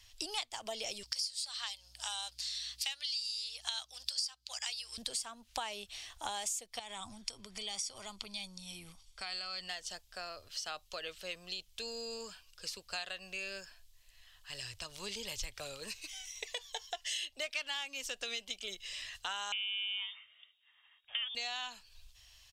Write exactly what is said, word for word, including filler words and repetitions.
Ingat tak balik Ayu kesusahan uh, family uh, untuk support Ayu untuk sampai uh, sekarang untuk bergelar seorang penyanyi Ayu? Kalau nak cakap support dari family tu, kesukaran dia, alah tak boleh lah cakap. Dia akan nangis automatically. Uh, dia